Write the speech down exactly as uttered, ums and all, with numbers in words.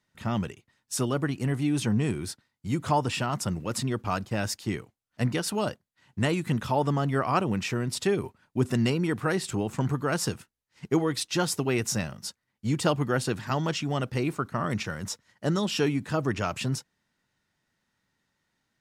Comedy, celebrity interviews, or news, you call the shots on what's in your podcast queue. And guess what? Now you can call them on your auto insurance too with the Name Your Price tool from Progressive. It works just the way it sounds. You tell Progressive how much you want to pay for car insurance, and they'll show you coverage options.